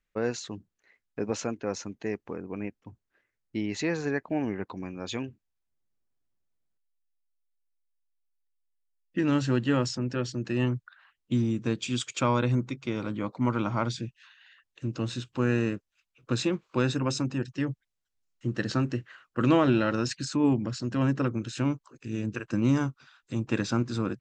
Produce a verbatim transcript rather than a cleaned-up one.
Eso es bastante, bastante, pues bonito. Y sí, esa sería como mi recomendación. Sí, no, se oye bastante, bastante bien. Y de hecho yo he escuchado a varias gente que la lleva como a relajarse. Entonces puede, pues sí, puede ser bastante divertido, interesante. Pero no, la verdad es que estuvo bastante bonita la conversación, eh, entretenida e interesante sobre